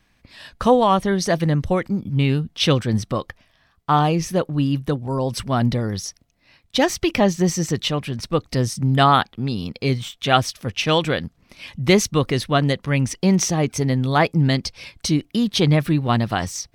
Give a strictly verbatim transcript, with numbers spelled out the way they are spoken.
co-authors of an important new children's book, Eyes That Weave the World's Wonders. Just because this is a children's book does not mean it's just for children. This book is one that brings insights and enlightenment to each and every one of us.